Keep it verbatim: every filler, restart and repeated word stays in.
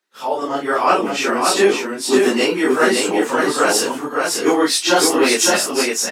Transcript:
Call them on your auto insurance, too. With the name your friend, name your friend, Progressive. Progressive. It works just the way it sounds.